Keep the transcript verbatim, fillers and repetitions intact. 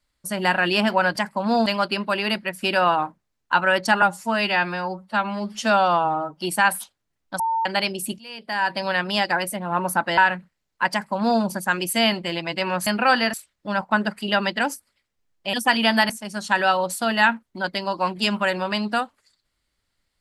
Entonces la realidad es que cuando ya es común, tengo tiempo libre, prefiero aprovecharlo afuera. Me gusta mucho quizás, no sé, andar en bicicleta. Tengo una amiga que a veces nos vamos a pedar a Chascomús, a San Vicente, le metemos en rollers unos cuantos kilómetros. Eh, no salir a andar, eso ya lo hago sola, no tengo con quién por el momento.